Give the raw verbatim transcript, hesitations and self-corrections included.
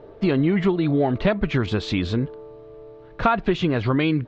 the unusually warm temperatures this season, cod fishing has remained